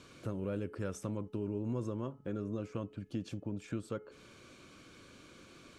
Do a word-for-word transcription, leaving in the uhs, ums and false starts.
Zaten orayla kıyaslamak doğru olmaz ama en azından şu an Türkiye için konuşuyorsak